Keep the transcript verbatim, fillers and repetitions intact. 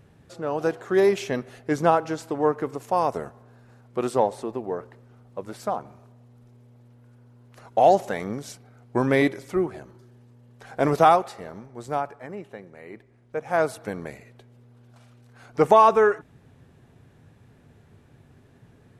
Know that creation is not just the work of the Father, but is also the work of the Son. All things were made through him, and without him was not anything made that has been made. The Father